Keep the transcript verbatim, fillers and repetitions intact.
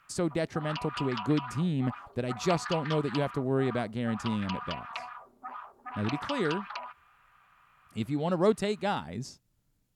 so detrimental to a good team that I just don't know that you have to worry about guaranteeing them at bats. Now, to be clear, if you want to rotate guys,